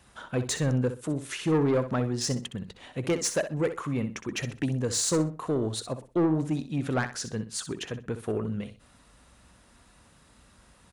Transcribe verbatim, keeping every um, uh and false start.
I turned the full fury of my resentment against that recreant which had been the sole cause of all the evil accidents which had befallen me.